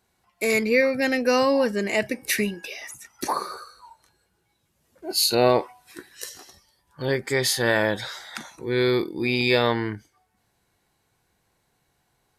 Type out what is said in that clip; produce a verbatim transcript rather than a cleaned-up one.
And here we're gonna go with an epic train death. So, like I said, we we um